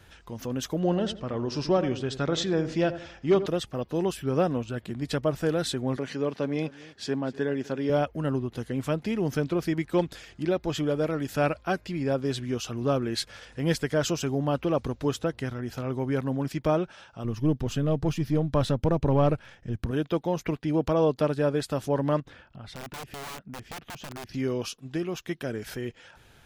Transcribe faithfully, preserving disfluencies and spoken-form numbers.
con zonas comunes para los usuarios de esta residencia y otras para todos los ciudadanos, ya que en dicha parcela, según el regidor, también se materializaría una ludoteca infantil, un centro cívico y la posibilidad de realizar actividades biosaludables. En este caso, según Mato, la propuesta que realizará el gobierno municipal a los grupos en la oposición pasa por aprobar el proyecto constructivo para dotar ya de esta forma a Santa Icea de ciertos servicios de los que carece.